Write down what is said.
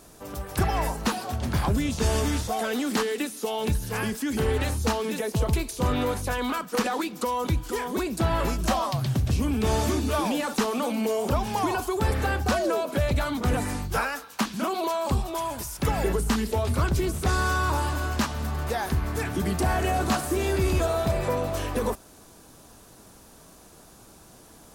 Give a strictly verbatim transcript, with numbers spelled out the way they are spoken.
Come on. Are we sure? Can you hear this song? If you hear this song, get your kicks on. No time, my brother, we gone. We gone, we gone, we gone. You know, you know. Me I don't no more. No more. We not fi waste time for no pagan brothers. Huh? No more. No more. They go see me for countryside. Yeah. We be there, they go see me. Oh, they go.